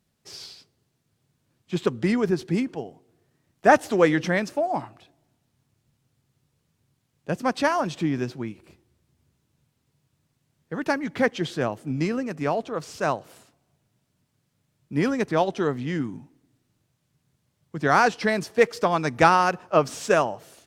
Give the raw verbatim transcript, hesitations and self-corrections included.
just to be with his people. That's the way you're transformed. That's my challenge to you this week. Every time you catch yourself kneeling at the altar of self, kneeling at the altar of you, with your eyes transfixed on the God of self,